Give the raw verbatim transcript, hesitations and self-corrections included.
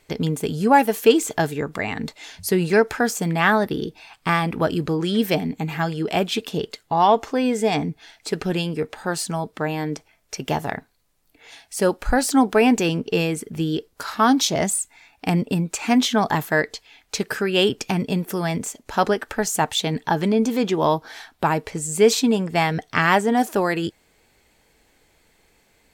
It means that you are the face of your brand. So your personality and what you believe in and how you educate all plays in to putting your personal brand together. So personal branding is the conscious and intentional effort to create and influence public perception of an individual by positioning them as an authority